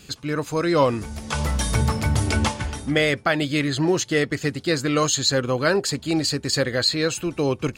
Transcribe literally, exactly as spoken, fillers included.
πληροφοριών. Με πανηγυρισμούς και επιθετικές δηλώσεις Ερντογάν ξεκίνησε τις εργασίες του το τουρκικό